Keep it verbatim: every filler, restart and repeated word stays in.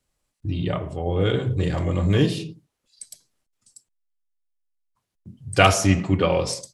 Jawohl. Nee, haben wir noch nicht. Das sieht gut aus.